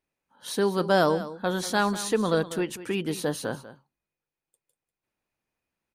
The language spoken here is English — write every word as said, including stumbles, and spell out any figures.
Silver Bell has a sound similar to its predecessor.